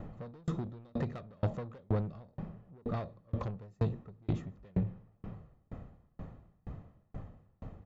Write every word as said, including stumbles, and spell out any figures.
For those who do not take up the offer, Grab will not work out a compensation package with them.